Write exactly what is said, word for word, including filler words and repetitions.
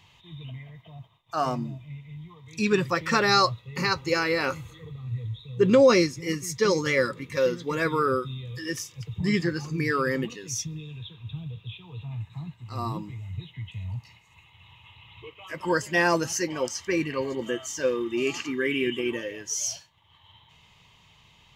um, even if I cut out half the I F, the noise is still there because whatever, it's, these are just mirror images. Um, of course, now the signal's faded a little bit, so the H D radio data is